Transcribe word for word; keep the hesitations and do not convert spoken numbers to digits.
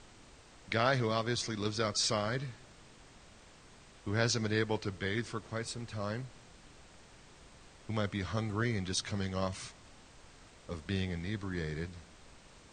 guy who obviously lives outside, who hasn't been able to bathe for quite some time, who might be hungry and just coming off of being inebriated,